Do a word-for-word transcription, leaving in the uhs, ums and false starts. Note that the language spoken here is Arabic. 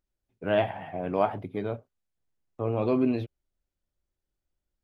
رايح لوحدي كده. هو الموضوع بالنسبة